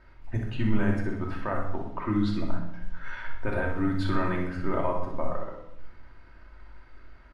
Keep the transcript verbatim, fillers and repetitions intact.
It accumulated with Fractal Cruise Night that have routes running throughout the borough.